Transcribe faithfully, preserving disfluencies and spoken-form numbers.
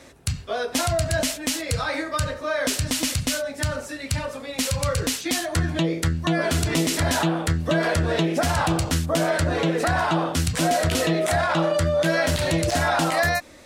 By the power vested in me, I hereby declare this week's Friendly Town City Council meeting to order. Chant it with me. Friendly Town, Friendly Town, Friendly Town, Friendly Town, Friendly Town.